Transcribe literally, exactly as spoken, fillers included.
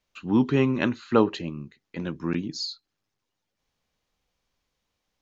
Swooping and floating in a breeze?